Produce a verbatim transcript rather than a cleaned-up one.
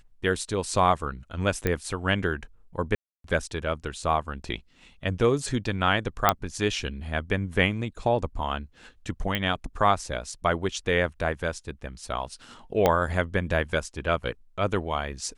they are still sovereign unless they have surrendered or been divested of their sovereignty. And those who deny the proposition have been vainly called upon to point out the process by which they have divested themselves, or have been divested of it. Otherwise,